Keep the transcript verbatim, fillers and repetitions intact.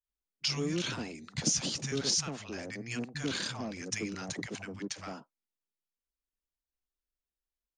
Drwy'r rhain cysylltir y safle yn uniongyrchol i adeilad y gyfnewidfa.